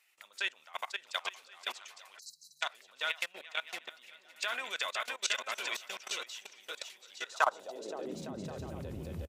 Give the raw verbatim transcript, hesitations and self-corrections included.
那么这种打法，这种讲法将会将会像我们家天幕加天幕加六个角，加六个角，它就有一定热气热气下下下下下下下。